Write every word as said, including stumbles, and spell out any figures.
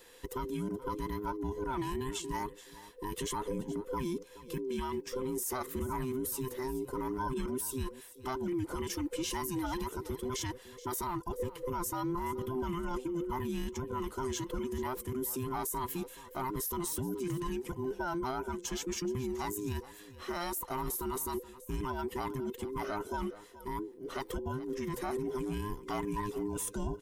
اتحادیه داره و بحران انرژی در کشورهای اروپایی که بیان چون این سقف رو برای روسیه تعیین میکنن و آیا روسیه قبول میکنه. چون پیش از این اگر خاطرتون باشه مثلا اوپک پلاس هم به دنبال راهی بود برای جبران کاهش تولید نفت روسیه و صرفی عربستان سعودی رو داریم که اونها هم به هر حال چشمشون به این قضیه هست. عربستان اصلا اعلام کرده بود که به هر حال حتی با وجود تحریم‌های غربی علیه مسکو